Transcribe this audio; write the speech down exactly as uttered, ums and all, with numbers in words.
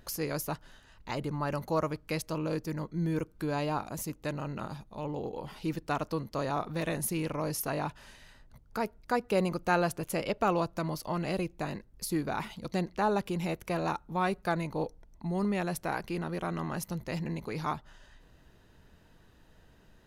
joissa äidinmaidon korvikkeista on löytynyt myrkkyä ja sitten on ollut H I V-tartuntoja verensiirroissa ja kaik- kaikkea niin kuin tällaista, että se epäluottamus on erittäin syvä. Joten tälläkin hetkellä, vaikka niin kuin mun mielestä Kiinan viranomaiset on tehnyt niin kuin ihan